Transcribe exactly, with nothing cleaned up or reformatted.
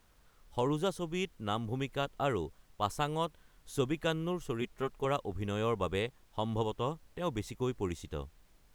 সৰোজা ছবিত নাম ভূমিকাত আৰু পাছাঙত ছ'বিকান্নুৰ চৰিত্ৰত কৰা অভিনয়ৰ বাবে সম্ভৱতঃ তেওঁ বেছিকৈ পৰিচিত।